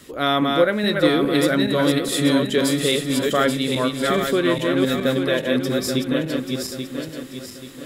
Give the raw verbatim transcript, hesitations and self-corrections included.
Um, what I'm going to do is I'm going to just take the five D Mark two footage, I'm going to dump that into the sequence.